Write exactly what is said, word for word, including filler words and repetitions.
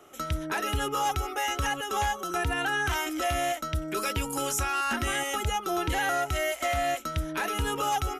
Adino boku mbenga do boku katalande. Duka jukusane. Amakuja munde. Adino boku